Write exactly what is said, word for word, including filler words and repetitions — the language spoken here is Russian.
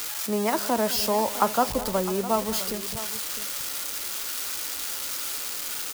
Меня хорошо, а как у твоей бабушки?